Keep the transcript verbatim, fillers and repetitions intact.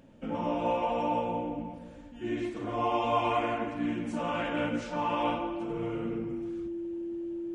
Ich träumt in seinem Schatten.